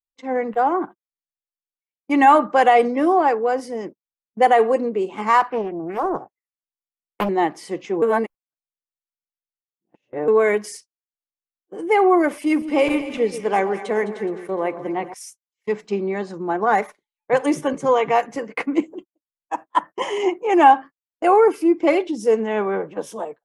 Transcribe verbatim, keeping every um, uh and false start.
turned on. You know, but I knew I wasn't, that I wouldn't be happy in love in that situation. Where it's, there were a few pages that I returned to for like the next fifteen years of my life, or at least until I got to the community. You know, there were a few pages in there where we were just like,